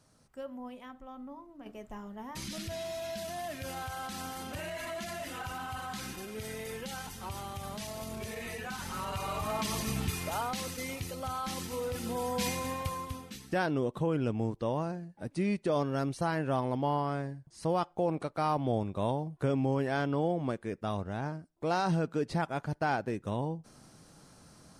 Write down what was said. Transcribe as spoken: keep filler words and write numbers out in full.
Cứ mùi áp lo nung mấy cái tàu ra mê ra mê ra mê ra ao mê ra ao tao đi cào vui mồ cha nụ khôi là mù tối chứ chọn làm sai rong là môi xóa con ca cao mồn có cứ mùi a nung mấy cái tàu ra lá hơi cứ chắc akata thì có